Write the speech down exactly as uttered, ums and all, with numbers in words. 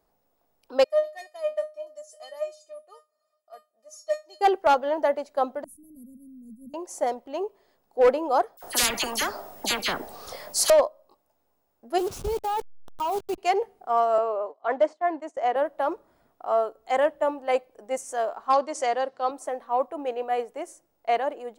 mechanical kind of thing. This arises due to uh, this technical problem, that is computational error in measuring, sampling, coding or writing the data. So we will see that how we can uh, understand this error term, uh, error term like this, uh, how this error comes and how to minimize this error using